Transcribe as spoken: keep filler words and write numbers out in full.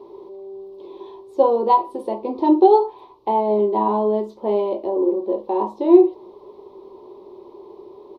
So that's the second tempo, and now let's play it a little bit faster.